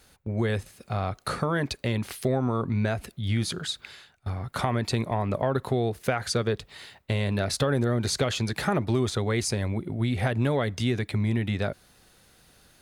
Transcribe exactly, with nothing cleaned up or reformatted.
with uh, current and former meth users, uh, commenting on the article, facts of it, and uh, starting their own discussions. It kind of blew us away, Sam. We, we had no idea the community that